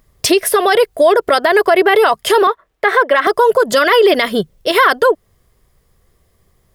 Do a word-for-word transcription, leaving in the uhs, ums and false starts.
ଠିକ୍ ସମୟରେ କୋଡ୍ ପ୍ରଦାନ କରିବାରେ ଅକ୍ଷମ ତାହା ଗ୍ରାହକଙ୍କୁ ଜଣାଇଲେ ନାହିଁ। ଏହା ଆଦୌ